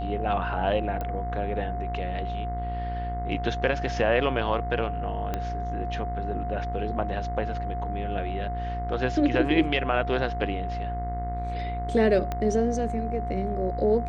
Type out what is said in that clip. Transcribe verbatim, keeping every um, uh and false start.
y la bajada de la roca grande que hay allí. Y tú esperas que sea de lo mejor, pero no, es, es de hecho pues de las peores bandejas paisas que me he comido en la vida. Entonces quizás mi, mi hermana tuvo esa experiencia. Claro, esa sensación que tengo. O